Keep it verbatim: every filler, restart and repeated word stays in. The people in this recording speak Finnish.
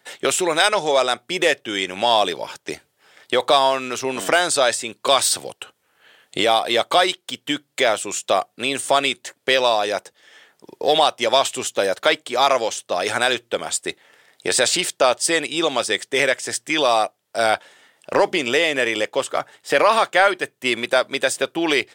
Jos sulla on N H L:n pidetyin maalivahti, joka on sun mm. franchisein kasvot, ja, ja kaikki tykkää susta, niin fanit, pelaajat, omat ja vastustajat, kaikki arvostaa ihan älyttömästi, ja sä shiftaat sen ilmaiseksi, tehdäksesi tilaa ää, Robin Lehnerille, koska se raha käytettiin, mitä, mitä sitä tuli,